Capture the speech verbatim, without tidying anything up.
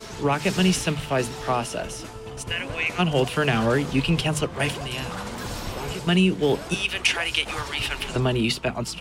Rocket Money simplifies the process. Instead of waiting on hold for an hour, you can cancel it right from the app. Rocket Money will even try to get you a refund for the money you spent on